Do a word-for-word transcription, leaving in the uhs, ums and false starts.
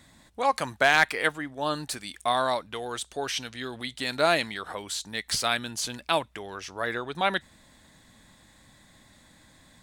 Welcome back, everyone, to the Our Outdoors portion of your weekend. I am your host, Nick Simonson, outdoors writer, with my